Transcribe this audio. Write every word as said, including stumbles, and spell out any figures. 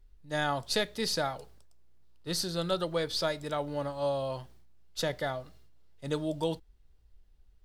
Now check this out. This is another website that I want to uh check out, and it will go